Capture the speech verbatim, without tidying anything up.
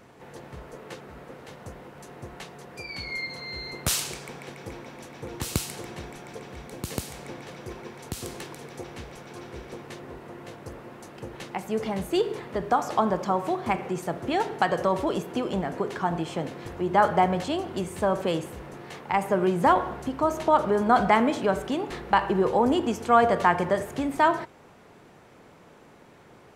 As you can see, the dots on the tofu had disappeared, but the tofu is still in a good condition without damaging its surface. As a result, pickle spot will not damage your skin, but it will only destroy the targeted skin cell.